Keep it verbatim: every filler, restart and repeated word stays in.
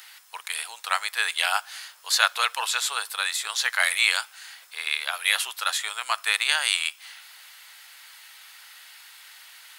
porque es un trámite de ya, o sea, todo el proceso de extradición se caería, eh, habría sustracción de materia y